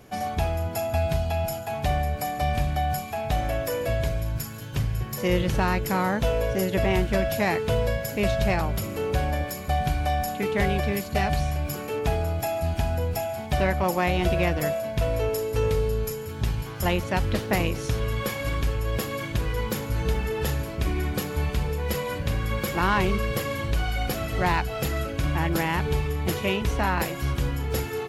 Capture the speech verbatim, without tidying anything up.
Scissor to sidecar, scissor to banjo check, fishtail, two turning two steps, circle away and together, lace up to face, line, wrap, unwrap, and change sides.